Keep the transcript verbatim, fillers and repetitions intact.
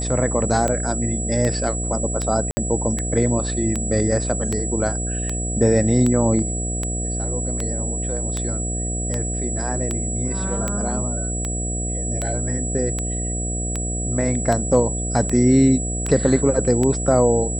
hizo recordar a mi niñez, a cuando pasaba tiempo con mis primos y veía esa película desde niño, y es algo que me llenó mucho de emoción. El final, el inicio, la Wow. trama, generalmente me encantó. ¿A ti qué película te gusta o